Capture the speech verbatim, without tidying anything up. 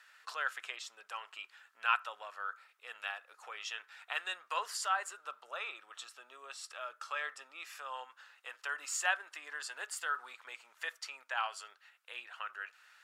Clarification, the donkey, not the lover in that equation. And then Both Sides of the Blade, which is the newest uh, Claire Denis film, in thirty-seven theaters in its third week, making fifteen thousand eight hundred